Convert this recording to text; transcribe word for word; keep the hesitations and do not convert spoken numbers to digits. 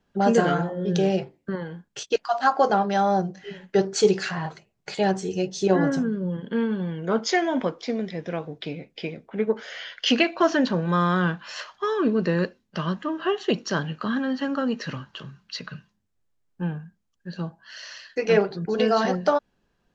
근데 맞아. 나는, 이게 음, 기계컷 하고 나면 음, 며칠이 가야 돼. 그래야지 이게 귀여워져. 음, 음, 며칠만 버티면 되더라고, 기계, 기계. 그리고 기계컷은 정말, 아, 이거 내, 나도 할 수 있지 않을까 하는 생각이 들어, 좀, 지금. 음, 그래서, 그게 약간 우리가 슬슬, 했던